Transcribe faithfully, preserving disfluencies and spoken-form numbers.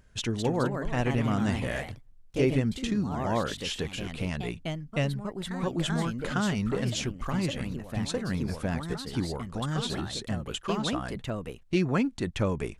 Mister Lord, Lord patted him on the head, gave him two large sticks of candy, and, and what was more, what was more kind and surprising, considering the fact that he wore glasses and was cross-eyed, he winked at Toby. He winked at Toby.